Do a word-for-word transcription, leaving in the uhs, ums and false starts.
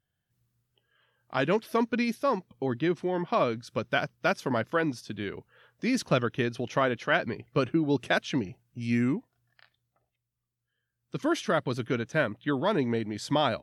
I don't thumpity thump or give warm hugs, but that that's for my friends to do. These clever kids will try to trap me, but who will catch me? You? The first trap was a good attempt. Your running made me smile.